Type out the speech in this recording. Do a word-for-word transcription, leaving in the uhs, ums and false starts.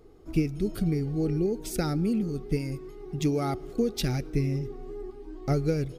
के दुख में वो लोग शामिल होते हैं जो आपको चाहते हैं। अगर